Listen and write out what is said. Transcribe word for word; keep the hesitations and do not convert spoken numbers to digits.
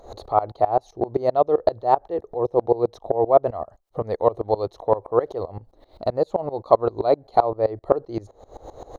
This podcast will be another adapted OrthoBullets Core webinar from the OrthoBullets Core curriculum, and this one will cover leg calvae perthes